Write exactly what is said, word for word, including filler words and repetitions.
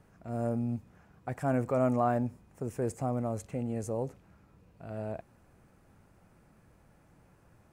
Um, I kind of got online for the first time when I was ten years old. Uh,